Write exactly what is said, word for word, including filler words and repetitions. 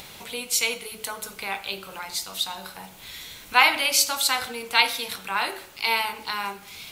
Complete C drie Total Care Ecolite stofzuiger. Wij hebben deze stofzuiger nu een tijdje in gebruik. En uh,